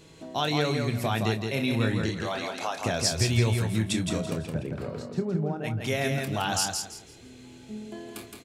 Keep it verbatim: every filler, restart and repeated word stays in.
Audio, you can find it anywhere you get your audio podcasts. Video for YouTube, Go Search Betting Pros. Two and one again last